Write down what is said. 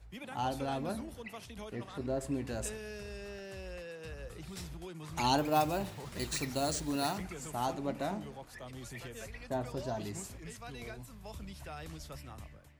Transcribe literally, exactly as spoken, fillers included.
Wir bedanken uns für deinen Besuch und was steht heute noch an? एक सौ दस metre äh, ich muss ins Büro, ich muss R बराबर एक सौ दस गुना सात बटा चार सौ चालीस. Ich war die ganze Woche nicht da, ich muss was nacharbeiten.